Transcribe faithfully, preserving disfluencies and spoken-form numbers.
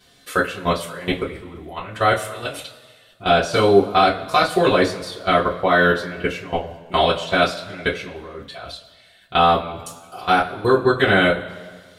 frictionless for anybody who would want to drive for Lyft. Uh, so uh, class four license uh, requires an additional knowledge test, an additional road test. Um, uh, we're we're going to